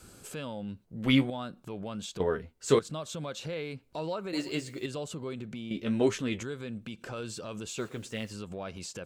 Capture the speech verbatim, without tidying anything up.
film, we want the one story. So it's not so much, hey, a lot of it is, is is also going to be emotionally driven because of the circumstances of why he stepped